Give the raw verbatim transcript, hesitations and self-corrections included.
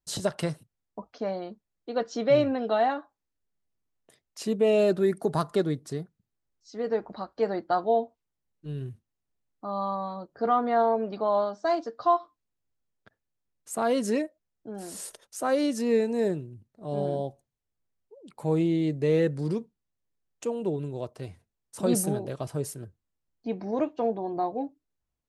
시작해. 오케이. 이거 집에 음. 있는 거야? 집에도 있고 밖에도 있지. 집에도 있고 밖에도 있다고? 음. 어, 그러면 이거 사이즈 커? 사이즈? 응, 사이즈는 응. 어 거의 내 무릎 정도 오는 것 같아. 서 네 있으면 무, 내가 서 있으면. 네 무릎 정도 온다고?